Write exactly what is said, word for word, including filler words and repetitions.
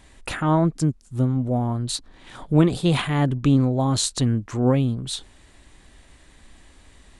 counted them once when he had been lost in dreams.